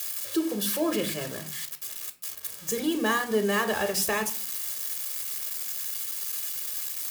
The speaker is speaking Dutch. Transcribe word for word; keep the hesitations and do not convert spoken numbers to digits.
toekomst voor zich hebben. Drie maanden na de arrestatie